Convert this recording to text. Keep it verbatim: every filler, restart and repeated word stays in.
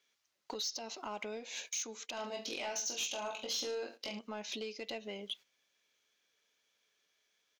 Gustav Adolf schuf damit die erste staatliche Denkmalpflege der Welt.